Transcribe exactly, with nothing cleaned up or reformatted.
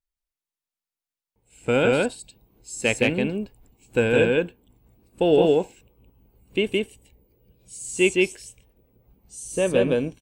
First, second, third, fourth, fifth, sixth, seventh,